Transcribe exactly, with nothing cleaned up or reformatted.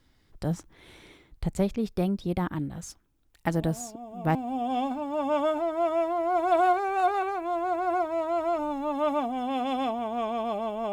Das tatsächlich denkt jeder anders. Also das war